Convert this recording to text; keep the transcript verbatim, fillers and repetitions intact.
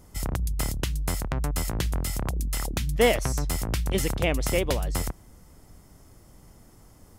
This is a camera stabilizer.